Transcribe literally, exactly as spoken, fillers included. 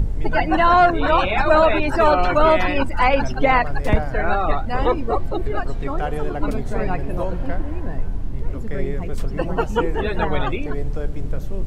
No, not twelve years old, twelve years age gap. Thanks very much. No, you propietario de la colección Donca, y lo que resolvimos hacer este evento de Pintasur